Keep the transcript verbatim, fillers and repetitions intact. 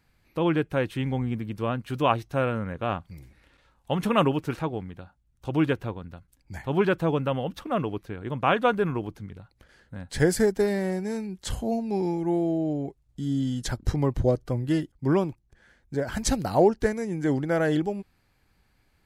더블 제타의 주인공이기도 한 주도 아시타라는 애가 음. 엄청난 로봇을 타고 옵니다. 더블 제타 건담. 네. 더블 제타 건담은 엄청난 로봇이에요. 이건 말도 안 되는 로봇입니다. 네. 제 세대는 처음으로 이 작품을 보았던 게 물론 이제 한참 나올 때는 이제 우리나라 일본